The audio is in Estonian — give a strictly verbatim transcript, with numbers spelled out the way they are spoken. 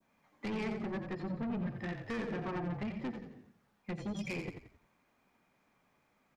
Teie ettevõttes on põhimõte, et töö peab olema tehtud ja siis käib.